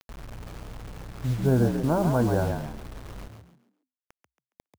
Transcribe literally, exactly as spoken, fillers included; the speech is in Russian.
Весна моя.